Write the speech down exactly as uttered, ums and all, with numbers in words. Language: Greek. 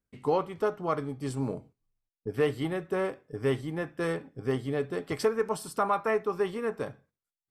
Ειδικότητα του αρνητισμού. Δεν γίνεται, δεν γίνεται, δεν γίνεται. Και ξέρετε πώς σταματάει το δεν γίνεται?